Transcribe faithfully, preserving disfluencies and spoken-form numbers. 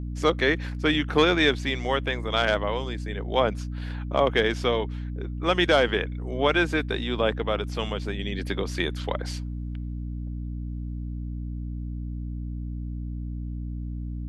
It's okay. So you clearly have seen more things than I have. I've only seen it once. Okay, so uh, let me dive in. What is it that you like about it so much that you needed to go see it twice?